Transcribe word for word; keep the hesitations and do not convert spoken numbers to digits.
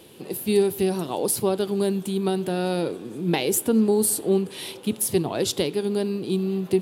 Für, für Herausforderungen, die man da meistern muss, und gibt es für Neusteigerungen in den